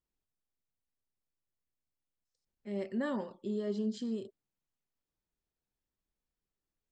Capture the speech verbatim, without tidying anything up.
É, não, e a gente.